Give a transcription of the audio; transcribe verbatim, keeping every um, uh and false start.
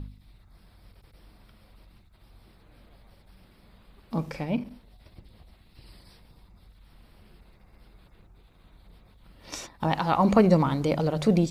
Ok. Vabbè, allora, ho un po' di domande. Allora, tu dici